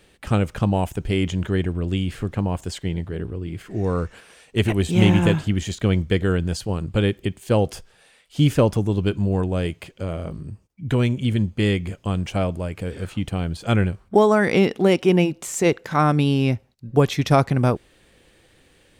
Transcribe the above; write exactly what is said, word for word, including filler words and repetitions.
kind of come off the page in greater relief or come off the screen in greater relief, or if it was yeah. maybe that he was just going bigger in this one, but it, it felt, he felt a little bit more like um, going even big on Childlike a, a few times. I don't know. Well, or it, like in a sitcom-y, what you talking about?